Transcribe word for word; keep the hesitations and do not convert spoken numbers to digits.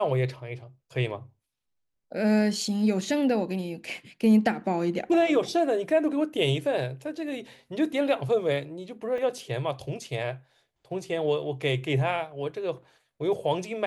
我也尝一尝，可以吗？呃，行，有剩的我给你给你打包一点儿。不能有剩的，你刚才都给我点一份，他这个你就点两份呗，你就不是要钱嘛，铜钱，铜钱我我给给他，我这个我用黄金买